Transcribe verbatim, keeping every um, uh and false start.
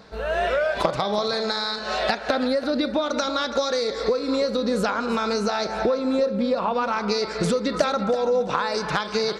কথা বলে না। একটা মেয়ে যদি পর্দা না করে, ওই মেয়ে যদি জাহান্নামে যায়, ওই মেয়ের বিয়ে হওয়ার আগে যদি তার বড় ভাই থাকে,